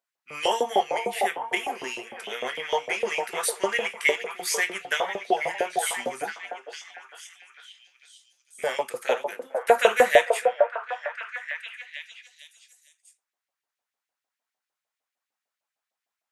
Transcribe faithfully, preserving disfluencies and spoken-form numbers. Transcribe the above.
Normalmente é bem lento, é um animal bem lento, mas quando ele quer, ele consegue dar uma corrida absurda. Não, tartaruga. Tartaruga é réptil.